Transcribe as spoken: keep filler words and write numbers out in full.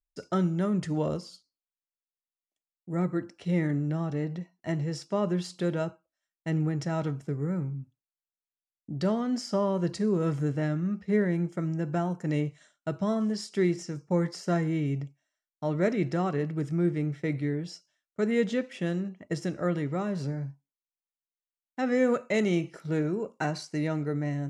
unknown to us." Robert Cairn nodded, and his father stood up and went out of the room. Dawn saw the two of them peering from the balcony upon the streets of Port Said, already dotted with moving figures, for the Egyptian is an early riser. "Have you any clue?" asked the younger man.